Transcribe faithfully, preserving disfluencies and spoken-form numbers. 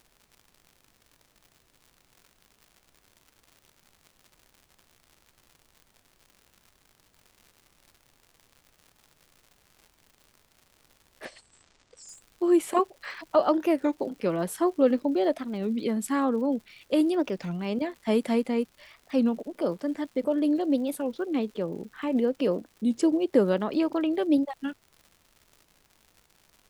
Ôi sốc. Ông, ông kia cũng cũng kiểu là sốc luôn, không biết là thằng này nó bị làm sao đúng không. Ê nhưng mà kiểu thằng này nhá, thấy thấy thấy thấy nó cũng kiểu thân thân với con Linh lớp mình ấy, sau suốt ngày kiểu hai đứa kiểu đi chung ấy, tưởng là nó yêu con Linh lớp mình thật.